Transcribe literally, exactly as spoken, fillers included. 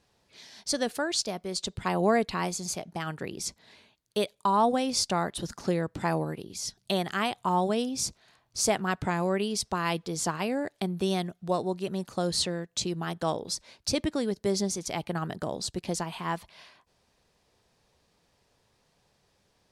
So the first step is to prioritize and set boundaries. It always starts with clear priorities. And I always set my priorities by desire and then what will get me closer to my goals. Typically with business, it's economic goals because I have